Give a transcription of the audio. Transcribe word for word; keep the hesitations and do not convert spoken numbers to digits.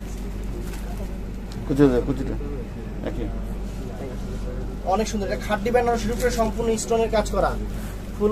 অনেক সুন্দর, এটা খাদ্য বেনারসির উপরে সম্পূর্ণ স্টোনের কাজ করা।